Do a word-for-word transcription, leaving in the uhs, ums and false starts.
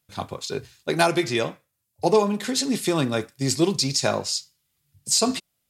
composted. Like, not a big deal. Although I'm increasingly feeling like these little details, some